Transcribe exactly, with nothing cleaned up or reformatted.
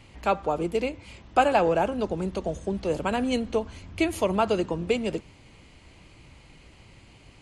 Capua Vetere para elaborar un documento conjunto de hermanamiento que en formato de convenio de